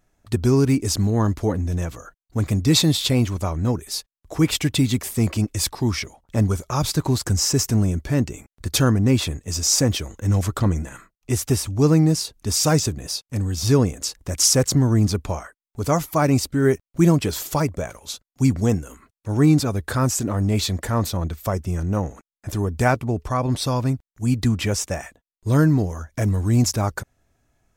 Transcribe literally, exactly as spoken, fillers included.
Stability is more important than ever. When conditions change without notice, quick strategic thinking is crucial. And with obstacles consistently impending, determination is essential in overcoming them. It's this willingness, decisiveness, and resilience that sets Marines apart. With our fighting spirit, we don't just fight battles, we win them. Marines are the constant our nation counts on to fight the unknown. And through adaptable problem solving, we do just that. Learn more at marines dot com.